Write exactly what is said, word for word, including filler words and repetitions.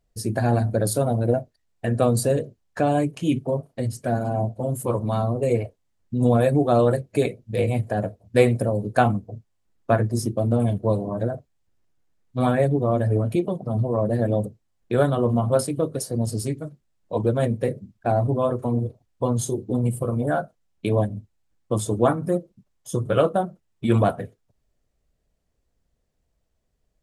necesitas a las personas, ¿verdad? Entonces, cada equipo está conformado de nueve jugadores que deben estar dentro del campo, participando en el juego, ¿verdad? Nueve jugadores de un equipo, nueve jugadores del otro. Y bueno, lo más básico que se necesita, obviamente, cada jugador con, con su uniformidad y bueno, con su guante, su pelota y un bate.